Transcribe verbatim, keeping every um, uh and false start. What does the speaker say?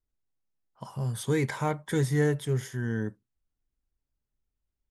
哦，所以它这些就是